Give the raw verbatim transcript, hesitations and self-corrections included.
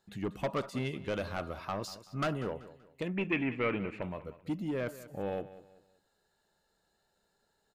to your property, gotta have a house manual. Can be delivered in the form of a P D F or